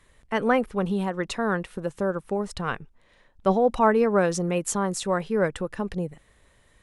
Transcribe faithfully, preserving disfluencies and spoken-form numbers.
At length, when he had returned for the third or fourth time, the whole party arose and made signs to our hero to accompany them.